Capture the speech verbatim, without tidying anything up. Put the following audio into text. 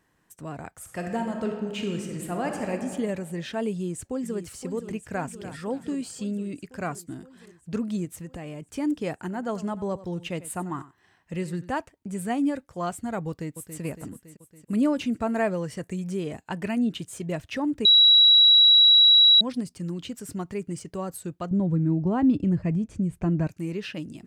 Варакс. Когда она только училась рисовать, родители разрешали ей использовать всего три краски – желтую, синюю и красную. Другие цвета и оттенки она должна была получать сама. Результат – дизайнер классно работает с цветом. Мне очень понравилась эта идея – ограничить себя в чем-то, возможности научиться смотреть на ситуацию под новыми углами и находить нестандартные решения.